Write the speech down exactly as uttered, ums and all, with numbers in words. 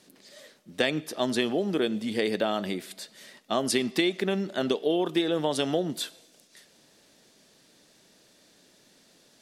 Denkt aan zijn wonderen die hij gedaan heeft, aan zijn tekenen en de oordelen van zijn mond.